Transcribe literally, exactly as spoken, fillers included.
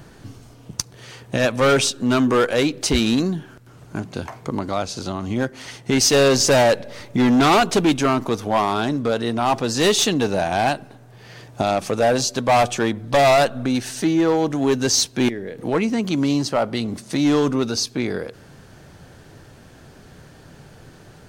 At verse number eighteen, I have to put my glasses on here. He says that you're not to be drunk with wine, but in opposition to that, uh, for that is debauchery, but be filled with the Spirit. What do you think he means by being filled with the Spirit?